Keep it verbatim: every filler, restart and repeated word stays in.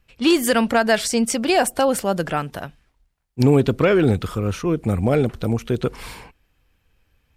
Лидером продаж в сентябре осталась «Лада Гранта». Ну, это правильно, это хорошо, это нормально, потому что это